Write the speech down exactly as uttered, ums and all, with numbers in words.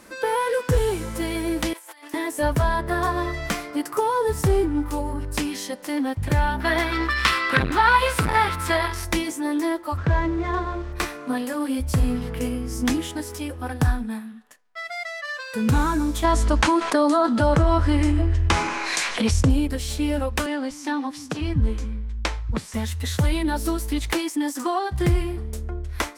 Любити від не завада, відколи взимку тішитиме травень. Тримає серце спізнене кохання, малює тільки з ніжності орнамент. Туманом часто кутало дороги, рясні дощі робилися, мов стіни. Усе ж пішли назустріч крізь незгоди,